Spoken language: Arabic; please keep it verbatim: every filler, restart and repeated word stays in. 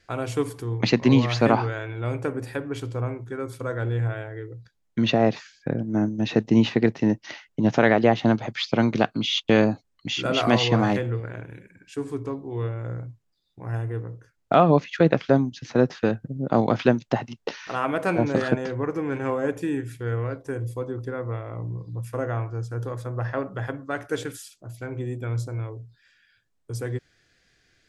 انا شفته، ما شدنيش هو حلو بصراحة. يعني، لو انت بتحب شطرنج كده اتفرج عليه هيعجبك. مش عارف، ما, ما شدنيش فكرة إن إني أتفرج عليه عشان أنا بحب الشطرنج. لا، مش مش لا لا، مش ماشية هو معايا. حلو يعني، شوفه طب و... وهيعجبك. اه، هو في شوية أفلام ومسلسلات في، أو أفلام بالتحديد انا عامة في يعني الخطة. برضو من هواياتي في وقت الفاضي وكده ب... بتفرج على مسلسلات وافلام، بحاول بحب بقى اكتشف افلام جديدة مثلا او مساجد.